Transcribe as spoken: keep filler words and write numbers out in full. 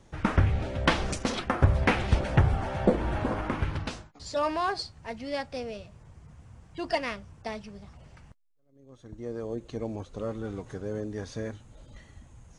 Somos Ayuda T V, tu canal de ayuda. Amigos, el día de hoy quiero mostrarles lo que deben de hacer